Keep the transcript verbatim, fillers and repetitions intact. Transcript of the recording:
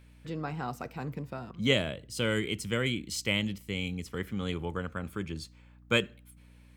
in my house, I can confirm. Yeah, so it's a very standard thing. It's very familiar. We've all grown up around fridges. But